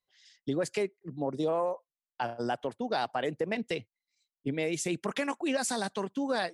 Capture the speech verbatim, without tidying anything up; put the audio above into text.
Le digo, es que mordió a la tortuga, aparentemente. Y me dice, ¿y por qué no cuidas a la tortuga?